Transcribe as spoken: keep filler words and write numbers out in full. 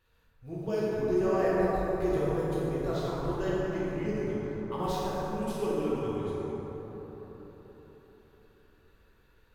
মুম্বাইয়ে ঘটে যাওয়া একটা খুনকে যখন একজন নেতা সাম্প্রদায়িক দিকে ঘুরিয়ে দিল, আমার সেটা কুরুচিকর বলে মনে হয়েছিল।